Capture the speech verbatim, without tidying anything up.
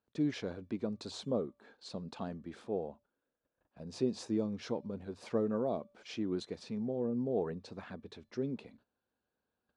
Dusha had begun to smoke some time before, and since the young shopman had thrown her up, she was getting more and more into the habit of drinking.